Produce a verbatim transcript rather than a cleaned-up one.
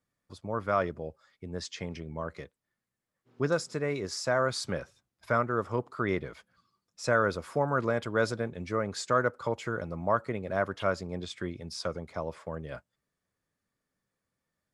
more valuable in this changing market. With us today is Sarah Smith, founder of Hope Creative. Sarah is a former Atlanta resident enjoying startup culture and the marketing and advertising industry in Southern California.